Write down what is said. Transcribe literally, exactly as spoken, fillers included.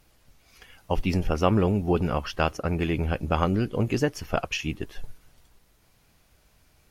Auf diesen Versammlungen wurden auch Staatsangelegenheiten behandelt und Gesetze verabschiedet.